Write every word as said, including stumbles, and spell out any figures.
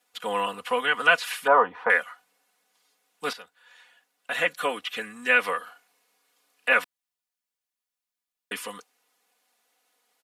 going on in the program, and that's very fair. Listen, a head coach can never, ever from